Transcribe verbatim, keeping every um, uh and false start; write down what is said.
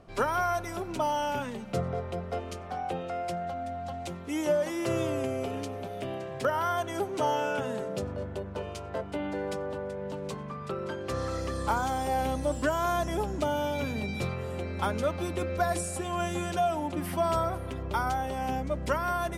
Brand new mind. Yeah, yeah. Brand new mind. I am a brand new mind. I know be the best thing when you know before. I am a brand new